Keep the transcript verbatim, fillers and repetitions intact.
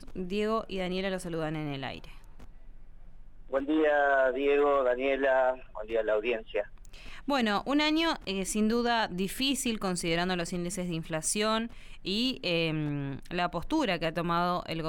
Diego y Daniela lo saludan en el aire. Buen día, Diego, Daniela, buen día a la audiencia. Bueno, un año eh, sin duda difícil considerando los índices de inflación y eh, la postura que ha tomado el gobierno